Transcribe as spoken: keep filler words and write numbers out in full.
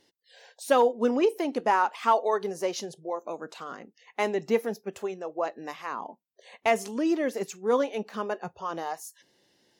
So when we think about how organizations morph over time and the difference between the what and the how, as leaders, it's really incumbent upon us